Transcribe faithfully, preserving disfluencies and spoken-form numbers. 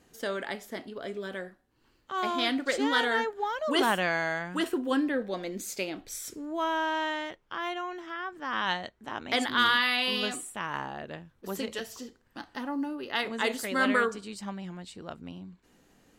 So I sent you a letter. Oh, a handwritten Jen, letter. I want a with, letter. With Wonder Woman stamps. What? I don't have that. That makes and me I sad. Was suggested, it? I don't know. I, was I it just remember. Letter? Did you tell me how much you love me?